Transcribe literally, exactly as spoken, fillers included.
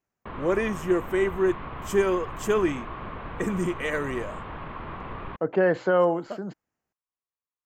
What is your favorite chill chili in the area? Okay, so since